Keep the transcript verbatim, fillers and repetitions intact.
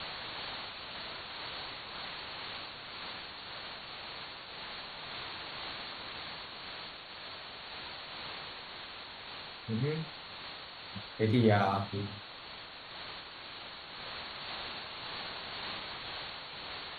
Ừ. Thế thì uh,